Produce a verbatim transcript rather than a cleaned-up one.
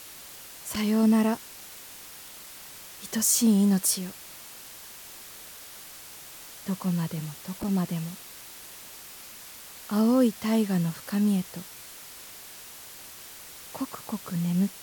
さようなら、愛しい命よ。どこまでもどこまでも青い大河の深みへと刻々眠って